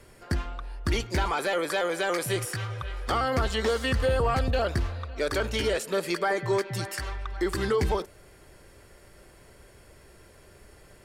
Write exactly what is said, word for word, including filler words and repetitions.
Big number zero zero zero six. How much you go fi pay one done? Your twenty years no fi buy gold teeth. If we no vote.